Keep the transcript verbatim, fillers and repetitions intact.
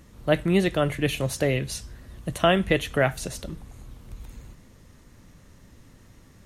like music on traditional staves, a time-pitch graph system.